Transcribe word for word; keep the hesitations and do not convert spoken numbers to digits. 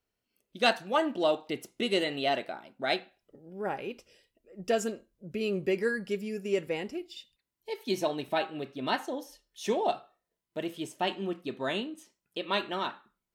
You got one bloke that's bigger than the other guy, right? Right. Doesn't being bigger give you the advantage? If you're only fighting with your muscles, sure. But if you're fighting with your brains, it might not.